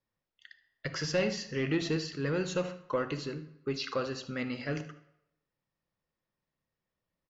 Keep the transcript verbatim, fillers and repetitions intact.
Exercise reduces levels of cortisol, which causes many health